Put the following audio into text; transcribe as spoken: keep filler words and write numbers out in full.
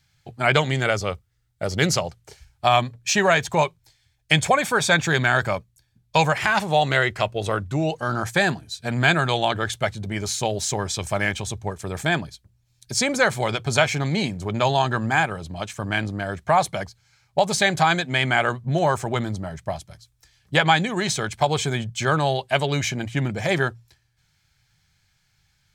And I don't mean that as a as an insult. Um, she writes, quote, in twenty-first century America, over half of all married couples are dual-earner families, and men are no longer expected to be the sole source of financial support for their families. It seems, therefore, that possession of means would no longer matter as much for men's marriage prospects, while at the same time it may matter more for women's marriage prospects. Yet my new research, published in the journal Evolution and Human Behavior,